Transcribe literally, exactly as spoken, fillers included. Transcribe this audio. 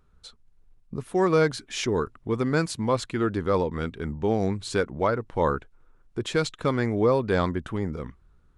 The forelegs short, with immense muscular development and bone set wide apart, the chest coming well down between them.